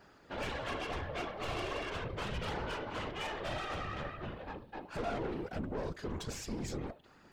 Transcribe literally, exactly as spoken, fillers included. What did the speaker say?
Hello and welcome to season